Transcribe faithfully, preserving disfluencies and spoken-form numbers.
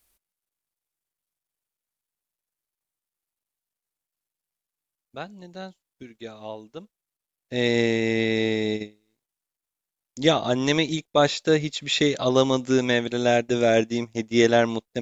Ben neden süpürge aldım? Ee, Ya anneme ilk başta hiçbir şey alamadığı evrelerde verdiğim hediyeler muhtemelen